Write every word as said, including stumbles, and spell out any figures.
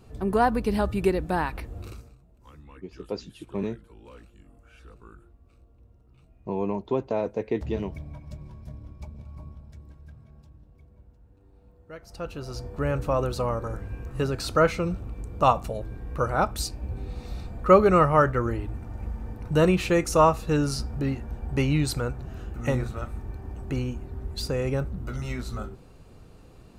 I'm glad we could help you get it back. Je sais pas si tu connais. Roland, toi, t'as quel piano? Rex touches his grandfather's armor. His expression, thoughtful, perhaps? Krogan are hard to read. Then he shakes off his be bemusement and be say again. Bemusement.